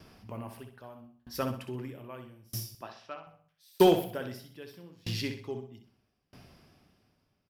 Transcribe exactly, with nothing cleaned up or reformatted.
Pan-African Sanctuary Alliance, pas ça, sauf dans les situations jugées comme